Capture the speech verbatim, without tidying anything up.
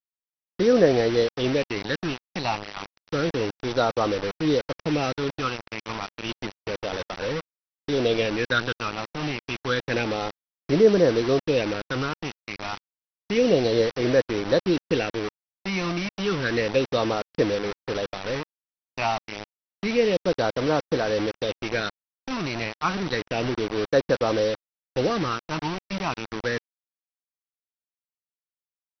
တရုတ်နိုင်ငံရဲ့အိမ်မက်တွေလက်တွေ့ဖြစ်လာနေအောင်စွမ်းဆောင်ကြိုးစားသွားမယ်လို့သူရဲ့ပထမဆုံးပြောတဲ့နိုင်ငံမှာပြည်ပြပြောကြလိုက်ပါတယ်။တရုတ်နိုင်ငံမျိုးသားလွှတ်တော်နောက်ဆုံးနေ့ပြည်ပွဲခန်းမှာဒီနေ့မနေ့မိကုံးတွေ့ရမှာသမ္မတပြည်ကတရုတ်နိုင်ငံရဲ့အိမ်မက်တွေလက်တွေ့ဖြစ်လာဖို့တရုတ်နည်းတရုတ်ဟန်နဲ့လှုပ်သွားမှဖြစ်မယ်လို့ဆိုလိုက်ပါတယ်။ဒါပြင်ပြီးခဲ့တဲ့ဘက်ကသမ္မတဖြစ်လာတဲ့မစ္စတာရှီကသူ့အနေနဲ့အာဂရိလိုက်စားမှုတွေကိုတိုက်ချက်သွားမယ်ဘဝမှာတန်ဖိုးကြီးတာတွေကိုပဲ